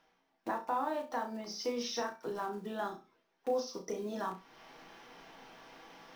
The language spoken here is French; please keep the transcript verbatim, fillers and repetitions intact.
La parole est à Monsieur Jacques Lamblin pour soutenir la